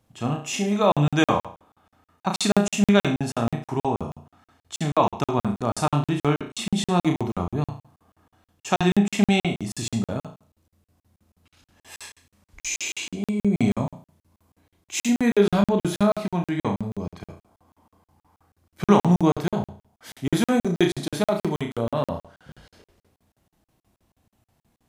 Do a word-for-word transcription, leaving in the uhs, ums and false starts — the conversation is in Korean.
저는 취미가 없는데요. 확실한 취미가 있는 사람이 부러워요. 취미가 없다고 하니까 사람들이 저를 심심하게 보더라고요. 차디는 취미 있으신가요? 취미요? 취미에 대해서 한 번도 생각해 본 적이 없는 것 같아요. 별로 없는 것 같아요. 예전에 근데 진짜 생각해 보니까